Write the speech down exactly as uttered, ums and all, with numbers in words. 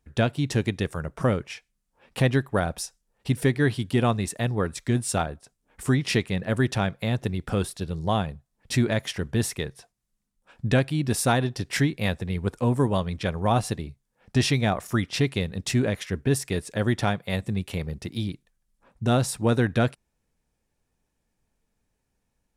Ducky took a different approach. Kendrick raps, he'd figure he'd get on these N-words good sides. Free chicken every time Anthony posted in line. Two extra biscuits. Ducky decided to treat Anthony with overwhelming generosity, dishing out free chicken and two extra biscuits every time Anthony came in to eat. Thus, whether Ducky